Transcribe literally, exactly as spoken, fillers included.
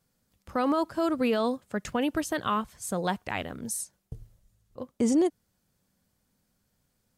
Promo code REAL for twenty percent off select items. Isn't it